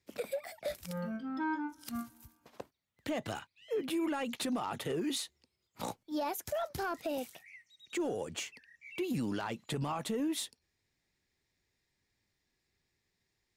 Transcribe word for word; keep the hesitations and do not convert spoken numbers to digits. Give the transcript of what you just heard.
Peppa, do you like tomatoes? Yes, Grandpa Pig. George, do you like tomatoes?